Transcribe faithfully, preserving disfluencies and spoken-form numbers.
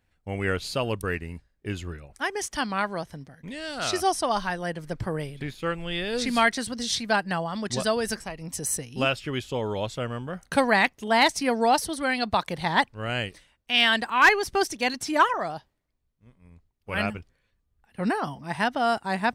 when we are celebrating Israel. I miss Tamar Rothenberg. Yeah. She's also a highlight of the parade. She certainly is. She marches with the Shivat Noam, which La- is always exciting to see. Last year we saw Ross, I remember. Correct. Last year Ross was wearing a bucket hat. Right. And I was supposed to get a tiara. Mm-mm. What I'm, happened? I don't know. I have a I have